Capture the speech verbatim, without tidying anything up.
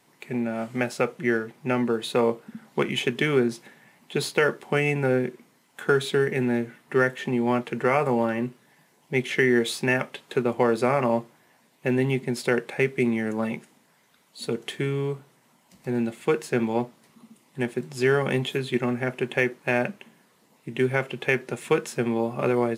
can uh, mess up your number. So what you should do is just start pointing the cursor in the direction you want to draw the line. Make sure you're snapped to the horizontal, and then you can start typing your length. So two, and then the foot symbol, and if it's zero inches you don't have to type that. You do have to type the foot symbol, otherwise